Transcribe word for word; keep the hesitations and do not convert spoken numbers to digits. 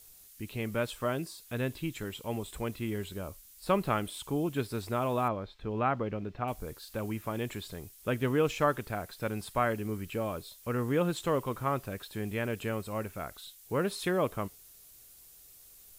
became best friends, and then teachers almost twenty years ago. Sometimes school just does not allow us to elaborate on the topics that we find interesting, like the real shark attacks that inspired the movie Jaws, or the real historical context to Indiana Jones artifacts. Where does serial come